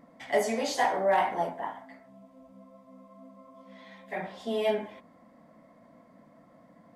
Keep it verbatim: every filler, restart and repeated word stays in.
As you reach that right leg back. From here,